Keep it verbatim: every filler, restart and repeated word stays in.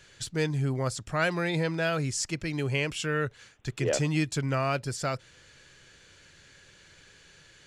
who wants to primary him now. He's skipping New Hampshire to continue yeah. to nod to South.